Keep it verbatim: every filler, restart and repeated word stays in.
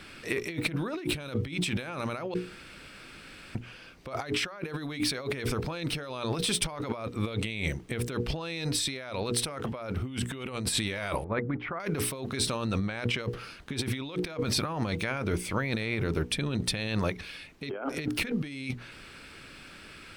it, it could really kind of beat you down. I mean, I will. But I tried every week to say, okay, if they're playing Carolina, let's just talk about the game. If they're playing Seattle, let's talk about who's good on Seattle. Like, we tried to focus on the matchup, because if you looked up and said, oh, my God, they're three and eight or they're two and ten, like, it, yeah. it could be